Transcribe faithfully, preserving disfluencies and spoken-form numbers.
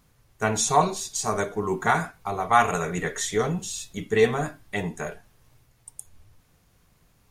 Tan sols s'ha de col·locar a la barra de direccions i prémer Enter.